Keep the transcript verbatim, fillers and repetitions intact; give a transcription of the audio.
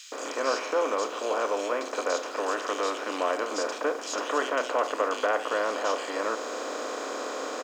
In our show notes, we'll have a link to that story for those who might have missed it. The story kind of talks about her background, how she entered